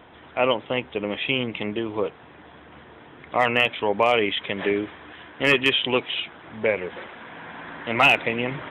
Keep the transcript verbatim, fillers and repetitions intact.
I don't think that a machine can do what our natural bodies can do, and it just looks better, in my opinion.